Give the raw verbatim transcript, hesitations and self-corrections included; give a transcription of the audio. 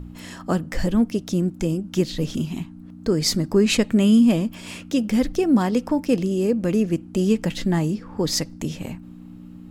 और घरों की कीमतें गिर रही हैं। तो इसमें कोई शक नहीं है कि घर के मालिकों के लिए बड़ी वित्तीय कठिनाई हो सकती है।